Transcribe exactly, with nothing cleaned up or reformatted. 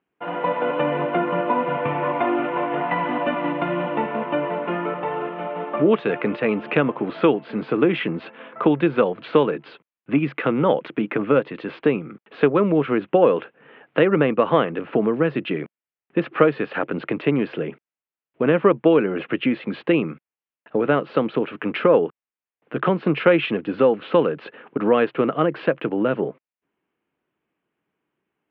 Water contains chemical salts in solutions called dissolved solids. These cannot be converted to steam, so when water is boiled, they remain behind and form a residue. This process happens continuously. Whenever a boiler is producing steam, and without some sort of control, the concentration of dissolved solids would rise to an unacceptable level.